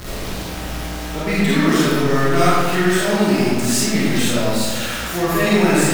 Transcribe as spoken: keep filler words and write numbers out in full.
But be doers of the word, not hearers only, deceiving yourselves. For if anyone is